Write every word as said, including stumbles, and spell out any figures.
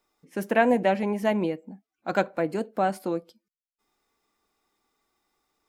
Со стороны даже незаметно, а как пойдет по осоке.